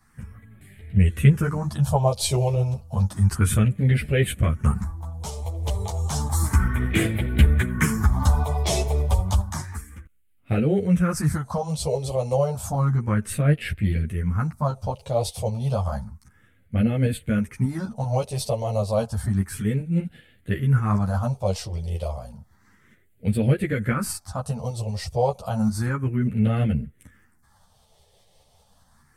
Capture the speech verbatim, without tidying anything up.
Mit Hintergrundinformationen und interessanten Gesprächspartnern. Hallo und herzlich willkommen zu unserer neuen Folge bei Zeitspiel, dem Handball-Podcast vom Niederrhein. Mein Name ist Bernd Kniel und heute ist an meiner Seite Felix Linden, der Inhaber der Handballschule Niederrhein. Unser heutiger Gast hat in unserem Sport einen sehr berühmten Namen.